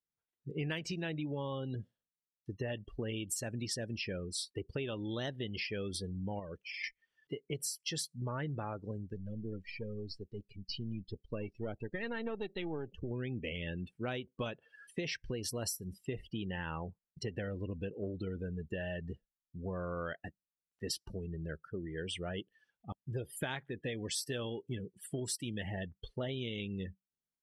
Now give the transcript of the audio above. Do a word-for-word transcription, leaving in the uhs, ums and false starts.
In nineteen ninety-one, the Dead played seventy-seven shows. They played eleven shows in March. It's just mind-boggling the number of shows that they continued to play throughout their... And I know that they were a touring band, right? But Phish plays less than fifty now. They're a little bit older than the Dead were at this point in their careers, right? Uh, the fact that they were still, you know, full steam ahead playing